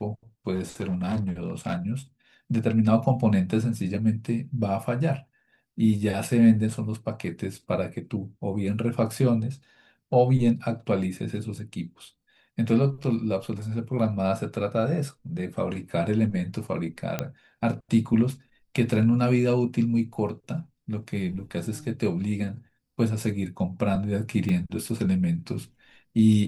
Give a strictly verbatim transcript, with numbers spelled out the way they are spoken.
tiempo, puede ser un año, dos años, determinado componente sencillamente va a fallar. Y ya se venden son los paquetes para que tú o bien refacciones o bien actualices esos equipos. Entonces, la obso- la obsolescencia programada se trata de eso, de fabricar elementos, fabricar artículos que traen una vida útil muy corta. Lo que, lo que hace es que te obligan pues a seguir comprando y adquiriendo estos elementos y,